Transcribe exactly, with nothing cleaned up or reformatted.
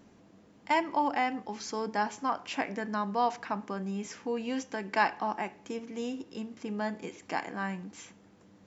M O M also does not track the number of companies who use the guide or actively implement its guidelines